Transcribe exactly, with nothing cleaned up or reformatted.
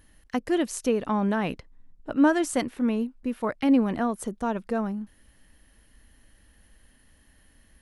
I could have stayed all night, but Mother sent for me before anyone else had thought of going.